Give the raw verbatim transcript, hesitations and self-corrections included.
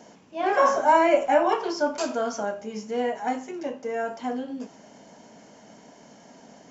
because I I want to support those artists they I think that their talent